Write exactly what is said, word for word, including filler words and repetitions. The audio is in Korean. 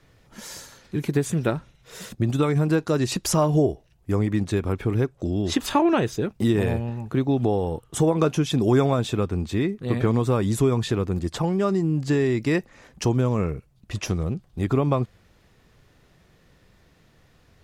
이렇게 됐습니다. 민주당이 현재까지 십사 호 영입인재 발표를 했고 십사 호나 했어요? 예. 오. 그리고 뭐 소방관 출신 오영환 씨라든지 예. 또 변호사 이소영 씨라든지 청년 인재에게 조명을 비추는 그런 방